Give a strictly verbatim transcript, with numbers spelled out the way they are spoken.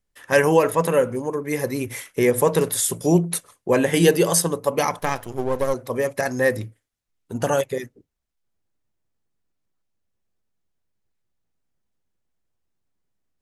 هل هو الفترة اللي بيمر بيها دي هي فترة السقوط، ولا هي دي أصلا الطبيعة بتاعته، هو ده الطبيعة بتاع النادي؟ أنت رأيك إيه؟